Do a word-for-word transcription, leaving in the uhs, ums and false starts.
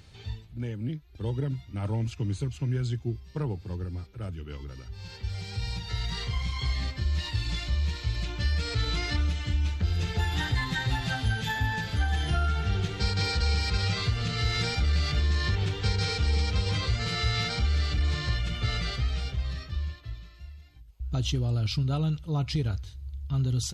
Dnevni program na romskom i srpskom jeziku prvog programa Radio Beograda. Paćevala Šundalan Lačirat, Anderos